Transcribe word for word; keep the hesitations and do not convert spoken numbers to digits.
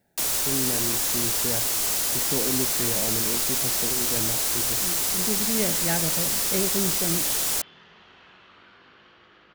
simpelthen sige her historie illustrerer om en enkelt person i Danmark. Det er fordi, at Jacob Engelsson